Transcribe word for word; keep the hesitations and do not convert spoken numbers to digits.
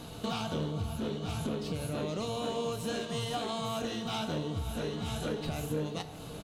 منو چرا روز میاری منو کرد و